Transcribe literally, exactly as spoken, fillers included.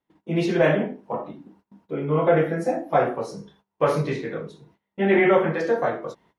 Initial value forty, तो इन दोनों का डिफरेंस है फाइव परसेंट परसेंटेज के टर्म्स में, यानी रेट ऑफ इंटरेस्ट है फाइव परसेंट।